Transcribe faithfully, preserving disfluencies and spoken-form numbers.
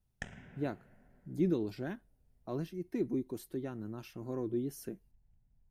— Як? Дідо лже? Але ж і ти, вуйку Стояне, нашого роду єси.